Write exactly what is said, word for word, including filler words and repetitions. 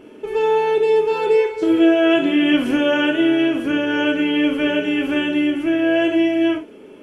Veni, veni, veni, veni, veni, veni.